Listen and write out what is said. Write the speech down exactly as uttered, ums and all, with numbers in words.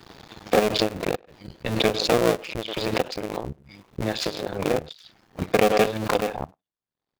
Per exemple, entre els seus llocs més visitats del món n'hi ha sis en anglès, però tres en coreà.